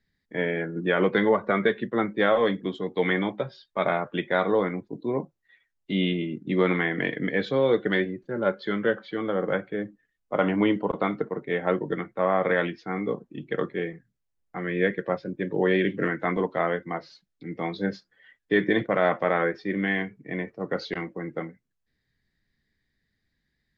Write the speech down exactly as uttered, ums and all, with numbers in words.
Eh, ya lo tengo bastante aquí planteado, incluso tomé notas para aplicarlo en un futuro. Y, y bueno, me, me- me- eso de que me dijiste, la acción-reacción, la verdad es que para mí es muy importante porque es algo que no estaba realizando y creo que a medida que pasa el tiempo voy a ir implementándolo cada vez más. Entonces, ¿qué tienes para, para decirme en esta ocasión? Cuéntame.